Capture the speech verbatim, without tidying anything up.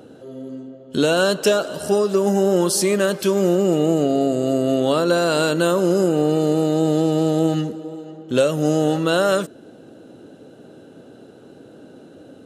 لا تأخذه سنة ولا نوم له ما